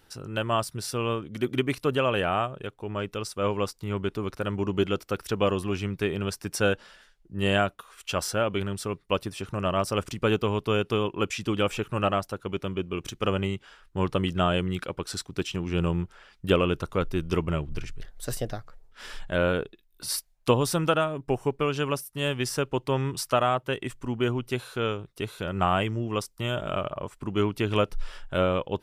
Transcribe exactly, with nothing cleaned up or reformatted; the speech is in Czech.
Nemá smysl, kdy, kdybych to dělal já, jako majitel svého vlastního bytu, ve kterém budu bydlet, tak třeba rozložím ty investice nějak v čase, abych nemusel platit všechno naraz, ale v případě tohoto je to lepší to udělat všechno naraz, tak aby ten byt byl připravený, mohl tam mít nájemník a pak se skutečně už jenom dělali takové ty drobné údržby. Přesně tak. Z toho jsem teda pochopil, že vlastně vy se potom staráte i v průběhu těch, těch nájmů vlastně a v průběhu těch let o